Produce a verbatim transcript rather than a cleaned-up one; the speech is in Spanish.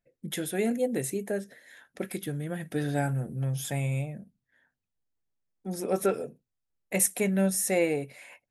Yo soy alguien de citas porque yo me imagino, pues, o sea, no, no sé. O sea, es que no sé.